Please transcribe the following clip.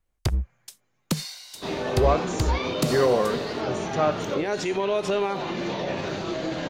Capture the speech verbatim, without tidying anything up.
What's your start? 你要骑摩托车吗？